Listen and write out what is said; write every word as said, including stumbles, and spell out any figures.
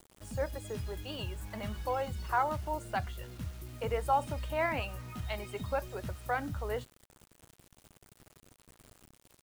surfaces with ease and employs powerful suction. It is also carrying and is equipped with a front collision